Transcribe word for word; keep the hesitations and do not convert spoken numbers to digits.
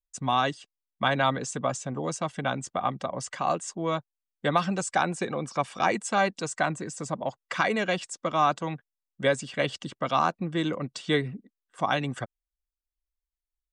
Das mache ich. Mein Name ist Sebastian Loser, Finanzbeamter aus Karlsruhe. Wir machen das Ganze in unserer Freizeit. Das Ganze ist deshalb auch keine Rechtsberatung. Wer sich rechtlich beraten will und hier vor allen Dingen